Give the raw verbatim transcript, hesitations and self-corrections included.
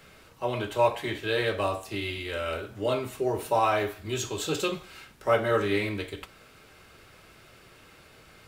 I want to talk to you today about the uh, one four five musical system, primarily aimed at guitar.